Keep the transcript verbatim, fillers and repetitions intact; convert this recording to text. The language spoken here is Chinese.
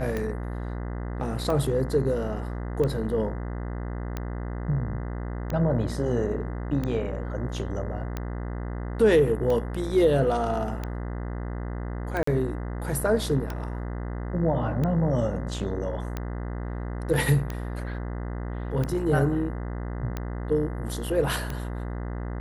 啊上学这个过程中。嗯，那么你是毕业很久了吗？对，我毕业了快快三十年了。哇，那么久了哦。对，我今年都五十岁了。